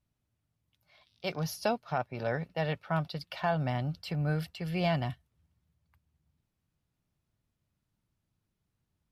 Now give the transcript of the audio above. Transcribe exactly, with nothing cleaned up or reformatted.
It was so popular that it prompted Kallman to move to Vienna.